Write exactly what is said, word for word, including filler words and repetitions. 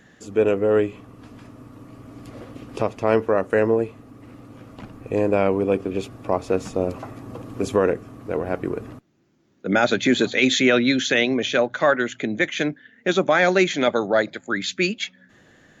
It's been a very tough time for our family, and uh, we'd like to just process uh, this verdict that we're happy with. The Massachusetts A C L U saying Michelle Carter's conviction is a violation of her right to free speech